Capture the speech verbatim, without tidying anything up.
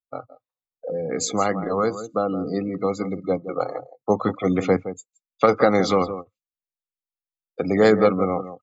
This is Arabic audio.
آه، اسمها الجواز بقى، ال- ايه الجواز اللي بجد بقى يعني، فكك من اللي فات. فات كان هزار، اللي جاي ضرب نار.